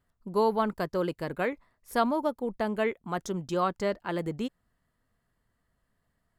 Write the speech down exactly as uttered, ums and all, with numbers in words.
கோவான் கத்தோலிக்கர்கள் சமூக கூட்டங்கள் மற்றும் டியாட்டர் அல்லது டி.